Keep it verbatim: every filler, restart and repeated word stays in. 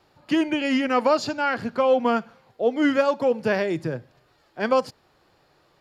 kinderen hier naar Wassenaar gekomen om u welkom te heten. En wat